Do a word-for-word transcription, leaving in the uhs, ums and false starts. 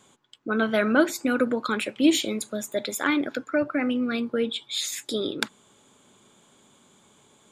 One of their most notable contributions was the design of the programming language Scheme.